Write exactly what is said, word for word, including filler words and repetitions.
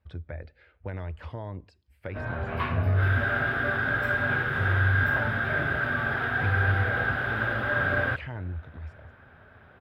out of bed, when I can't face myself.